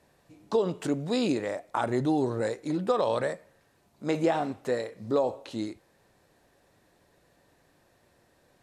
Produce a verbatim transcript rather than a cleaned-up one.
contribuire a ridurre il dolore mediante blocchi